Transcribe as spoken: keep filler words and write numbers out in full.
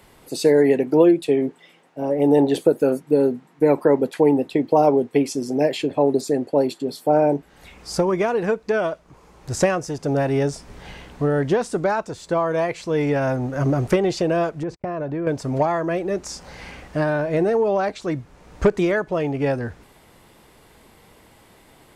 this area to glue to, uh, and then just put the, the Velcro between the two plywood pieces, and that should hold us in place just fine. So we got it hooked up, the sound system that is. We're just about to start actually, um, I'm, I'm finishing up just kind of doing some wire maintenance, uh, and then we'll actually put the airplane together.